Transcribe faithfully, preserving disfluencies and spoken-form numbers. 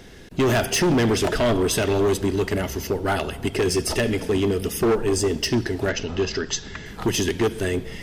you'll have two members of Congress that'll always be looking out for Fort Riley, because it's technically, you know, the fort is in two congressional districts, which is a good thing.